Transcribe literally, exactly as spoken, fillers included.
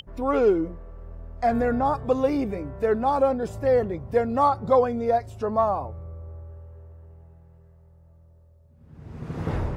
through and they're not believing, they're not understanding, they're not going the extra mile.